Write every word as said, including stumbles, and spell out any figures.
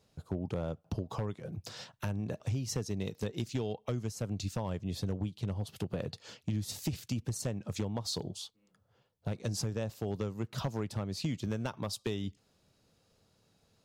called uh, Paul Corrigan, and he says in it that if you're over seventy-five and you're spend a week in a hospital bed, you lose fifty percent of your muscles. Like, and so therefore the recovery time is huge. And then that must be